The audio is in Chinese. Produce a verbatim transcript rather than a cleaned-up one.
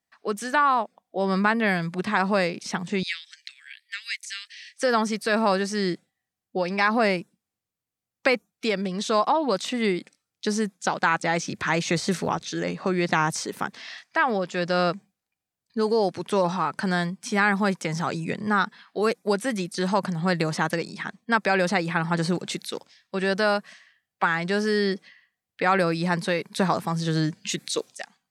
我知道我们班的人不太会想去邀很多人，然后我也知道这个东西最后就是我应该会被点名说哦，我去就是找大家一起拍学士服啊之类，会约大家吃饭。但我觉得如果我不做的话，可能其他人会减少意愿，那我我自己之后可能会留下这个遗憾。那不要留下遗憾的话，就是我去做。我觉得本来就是不要留遗憾，最最好的方式就是去做这样。